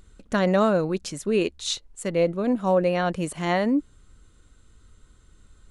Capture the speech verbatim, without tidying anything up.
"I know which is which," said Edwin, holding out his hand.